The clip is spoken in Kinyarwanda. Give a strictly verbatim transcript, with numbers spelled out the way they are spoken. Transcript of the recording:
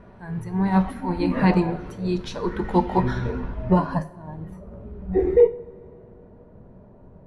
basanzemo yapfuye hari imiti yica udukoko bahasanze